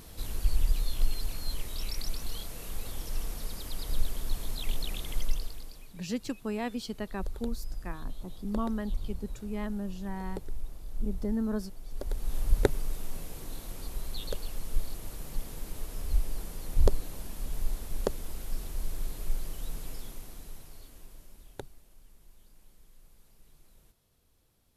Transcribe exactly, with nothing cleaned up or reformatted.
W życiu pojawi się taka pustka, taki moment, kiedy czujemy, że jedynym rozwiązaniem